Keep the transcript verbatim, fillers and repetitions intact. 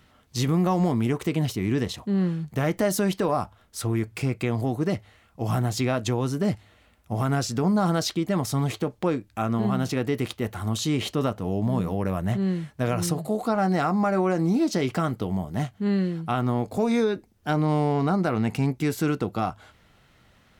自分が思う魅力的な人いるでしょ、うん、だいたいそういう人はそういう経験豊富でお話が上手で、お話どんな話聞いてもその人っぽいあのお話が出てきて楽しい人だと思うよ、うん、俺はね、うん、だからそこからねあんまり俺は逃げちゃいかんと思うね、うん、あのこういうあのなんだろうね研究するとか